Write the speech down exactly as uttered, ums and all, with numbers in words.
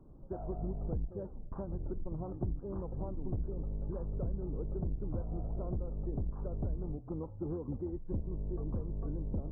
Separate Mut bei Cash, kein Headset von Hand und Tränen auf Hand und Tränen. Lass deine Leute nicht im Rap mit Standard stehen. Statt deine Mucke noch zu hören, geh ich ins Museum, denn ich will ins Land.